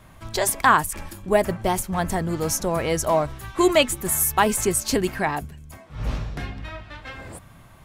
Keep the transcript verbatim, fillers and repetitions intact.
Just ask where the best wonton noodle store is or who makes the spiciest chili crab.